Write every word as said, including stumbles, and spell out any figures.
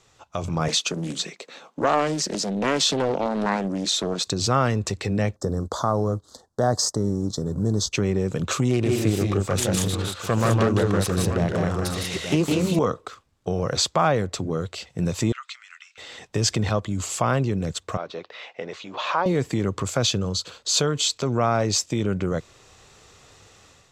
of Maestro Music. Rise is a national online resource designed to connect and empower backstage and administrative and creative theater professionals from underrepresented backgrounds. If you work or aspire to work in the theater community, this can help you find your next project. And if you hire theater professionals, search the Rise Theater Director.